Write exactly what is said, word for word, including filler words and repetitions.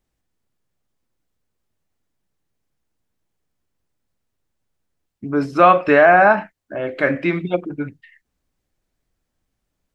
بالظبط. ياه. الكانتين بقى كنت.